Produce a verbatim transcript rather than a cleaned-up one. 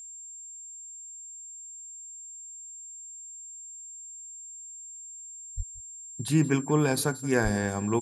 जी बिल्कुल ऐसा किया है हम लोग